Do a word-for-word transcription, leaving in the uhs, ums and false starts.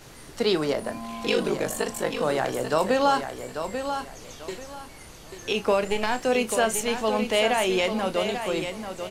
Tri u jedan. I udruga Srce koja je dobila i koordinatorica svih volontera i jedna od onih koji